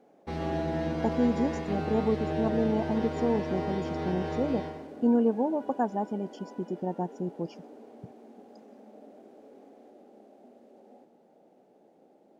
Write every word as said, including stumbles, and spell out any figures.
Такие действия требуют установления амбициозной количественной цели и нулевого показателя чистой деградации почв.